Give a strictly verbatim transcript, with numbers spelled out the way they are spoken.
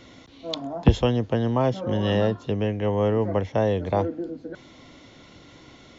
ты что не понимаешь меня я тебе говорю большая игра